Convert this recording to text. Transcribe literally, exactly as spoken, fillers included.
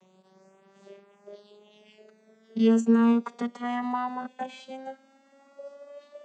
Я знаю, кто твоя мама, афина.